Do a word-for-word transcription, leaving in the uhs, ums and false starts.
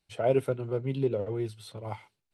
مش عارف، انا بميل للعويس بصراحة.